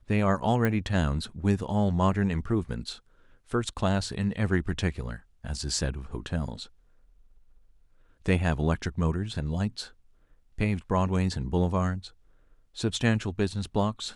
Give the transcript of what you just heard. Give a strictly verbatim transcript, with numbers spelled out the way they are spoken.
They are already towns with all modern improvements, first class in every particular, as is said of hotels. They have electric motors and lights, paved broadways and boulevards, substantial business blocks,